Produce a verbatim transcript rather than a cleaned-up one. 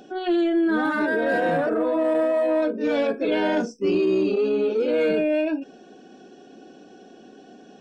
на грудь кресты.